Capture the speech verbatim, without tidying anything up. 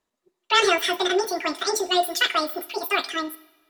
Brown Hills has been a meeting point for ancient roads and trackways since prehistoric times.